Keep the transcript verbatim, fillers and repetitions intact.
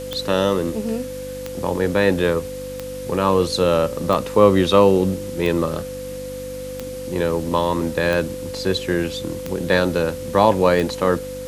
this time, and mm-hmm. bought me a banjo. When I was uh, about twelve years old, me and my, you know, mom and dad and sisters went down to Broadway and started